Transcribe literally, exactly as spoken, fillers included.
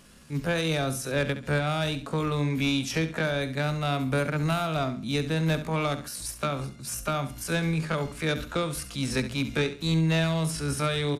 Peja z R P A i Kolumbijczyka Egana Bernala. Jedyny Polak w, staw w stawce Michał Kwiatkowski z ekipy Ineos zajął